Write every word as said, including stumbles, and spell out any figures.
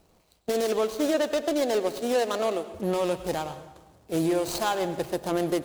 Ni en el bolsillo de Pepe ni en el bolsillo de Manolo. No lo esperaban. Ellos saben perfectamente